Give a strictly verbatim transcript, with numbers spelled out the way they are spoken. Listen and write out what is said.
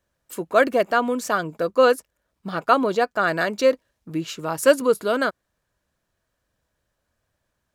फुकट घेतां म्हूण सांगतकच म्हाका म्हज्या कानांचेर विश्वासच बसलोना.